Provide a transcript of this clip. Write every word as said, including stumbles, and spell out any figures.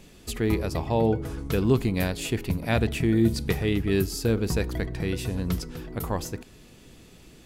industry as a whole. They're looking at shifting attitudes, behaviors, service expectations across the